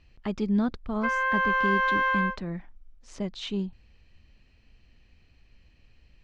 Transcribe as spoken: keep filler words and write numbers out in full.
"I did not pause at the gate you enter," said she.